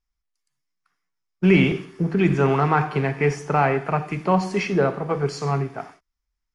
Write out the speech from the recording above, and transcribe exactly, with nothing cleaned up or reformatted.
Lì utilizzano una macchina che estrae i tratti tossici dalla propria personalità.